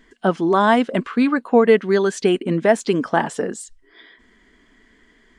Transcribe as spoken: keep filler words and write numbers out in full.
of live and pre-recorded real estate investing classes.